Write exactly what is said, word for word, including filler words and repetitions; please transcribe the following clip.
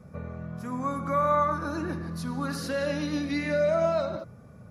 To a God, to a Savior.